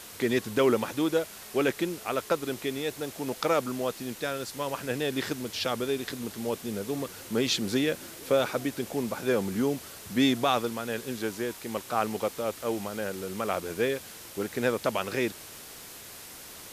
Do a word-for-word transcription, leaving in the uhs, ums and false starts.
امكانيات الدوله محدوده، ولكن على قدر امكانياتنا نكونوا قراب للمواطنين نتاعنا، نسمعوا احنا هنا لخدمه الشعب هذا، لخدمه المواطنين هذوما ماهيش مزيه، فحبيت نكون بحذاهم اليوم ببعض معناها الانجازات كما القاعه المغطاه او معناها الملعب هذايا، ولكن هذا طبعا غير